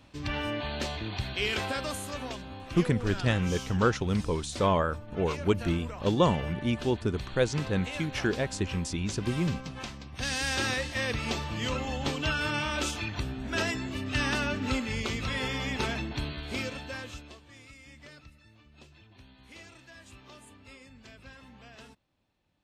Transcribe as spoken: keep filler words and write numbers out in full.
Who can pretend that commercial imposts are, or would be, alone equal to the present and future exigencies of the Union?